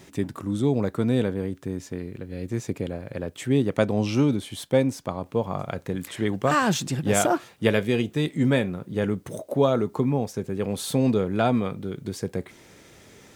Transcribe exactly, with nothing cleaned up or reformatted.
de Clouseau, on la connaît, la vérité. C'est, la vérité, c'est qu'elle a, elle a tué. Il n'y a pas d'enjeu de suspense par rapport à a-t-elle tué ou pas. Ah, je dirais pas ça. Il y a la vérité humaine. Il y a le pourquoi, le comment. C'est-à-dire, on sonde l'âme de, de cet accusé.